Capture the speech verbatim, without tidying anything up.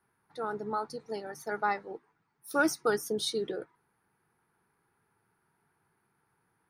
On the multiplayer survival first-person shooter.